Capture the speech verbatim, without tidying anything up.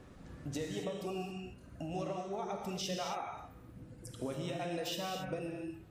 جريمة مروعة شنعاء، وهي أن شابا